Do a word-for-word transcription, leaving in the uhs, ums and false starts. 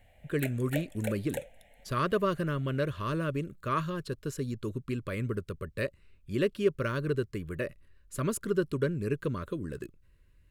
களின் மொழி உண்மையில் சாதவாஹனா மன்னர் ஹாலாவின் காஹா சத்தஸயீ தொகுப்பில் பயன்படுத்தப்பட்ட இலக்கிய பிராகிருதத்தை விட சமஸ்கிருதத்துடன் நெருக்கமாக உள்ளது.